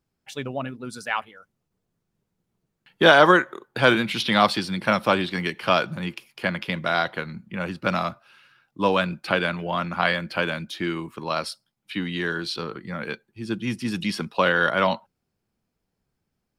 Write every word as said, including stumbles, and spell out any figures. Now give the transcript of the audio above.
actually the one who loses out here. Yeah, Everett had an interesting offseason. He kind of thought he was going to get cut, and then he kind of came back. And, you know, he's been a low-end tight end one, high-end tight end two for the last few years. So, you know, it, he's a he's, he's a decent player. I don't